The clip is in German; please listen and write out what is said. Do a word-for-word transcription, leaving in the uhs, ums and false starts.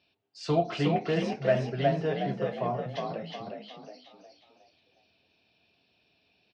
So klingt es, wenn Blinde über Farben sprechen.